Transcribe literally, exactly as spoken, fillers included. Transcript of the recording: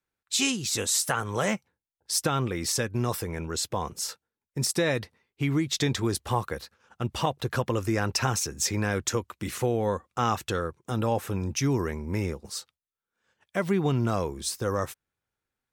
Jesus, Stanley! Stanley said nothing in response. Instead, he reached into his pocket and popped a couple of the antacids he now took before, after, and often during meals. Everyone knows there are